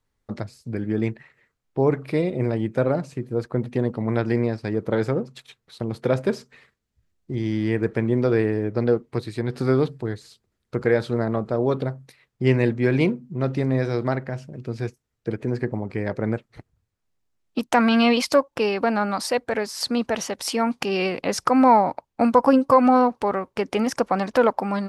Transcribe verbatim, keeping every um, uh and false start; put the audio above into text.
notas del violín. Porque en la guitarra, si te das cuenta, tiene como unas líneas ahí atravesadas, son los trastes, y dependiendo de dónde posiciones tus dedos, pues tocarías una nota u otra. Y en el violín no tiene esas marcas, entonces te lo tienes que como que aprender. Y también he visto que, bueno, no sé, pero es mi percepción que es como un poco incómodo porque tienes que ponértelo como en